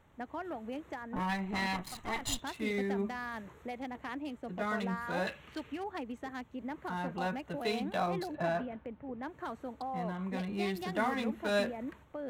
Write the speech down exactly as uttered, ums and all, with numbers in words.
นครหลวงเวียงจันทร์ภาษีประจำด่านและธนาคารแห่งสปป.ลาวสุขยุให้วิสาหกิจน้ำเข้าส่งออกแม่แขวงให้ลงทะเบียนเป็นผู้น้ำเข้าส่งออกและแจ้งยังลงทะเบียนเปิด